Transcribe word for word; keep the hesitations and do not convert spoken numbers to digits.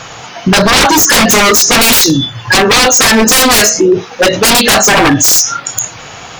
The Bodies controls position and works simultaneously with any performance.